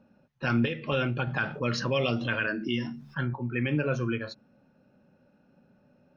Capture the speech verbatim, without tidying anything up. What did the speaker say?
També poden pactar qualsevol altra garantia en compliment de les obligacions.